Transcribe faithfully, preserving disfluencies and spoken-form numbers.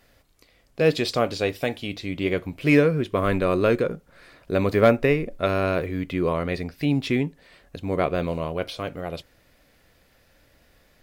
There's just time to say thank you to Diego Cumplido, who's behind our logo, La Motivante, uh, who do our amazing theme tune. There's more about them on our website, Morales.